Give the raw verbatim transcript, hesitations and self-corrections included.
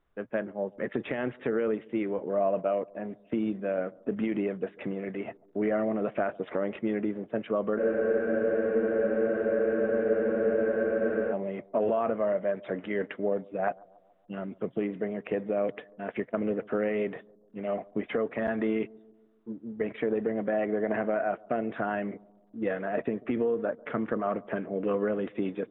the Penholds. It's a chance to really see what we're all about and see the, the beauty of this community. We are one of the fastest growing communities in Central Alberta. And a lot of our events are geared towards that. Um, so please bring your kids out. Uh, if you're coming to the parade, you know, we throw candy, make sure they bring a bag. They're going to have a, a fun time. Yeah, and I think people that come from out of Penhold will really see just